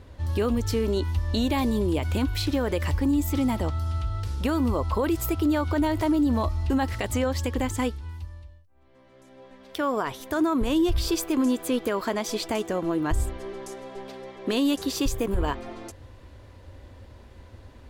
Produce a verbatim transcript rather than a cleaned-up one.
業務中に e ラーニングや添付資料で確認するなど、業務を効率的に行うためにもうまく活用してください。今日は人の免疫システムについてお話ししたいと思います。免疫システムは